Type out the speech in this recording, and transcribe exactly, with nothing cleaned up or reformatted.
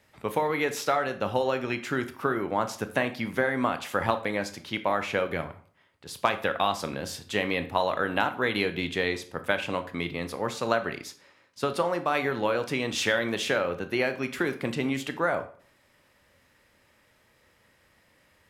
Before we get started, the Whole Ugly Truth crew wants to thank you very much for helping us to keep our show going. Despite their awesomeness, Jamie and Paula are not radio D Js, professional comedians, or celebrities, so it's only by your loyalty and sharing the show that The Ugly Truth continues to grow.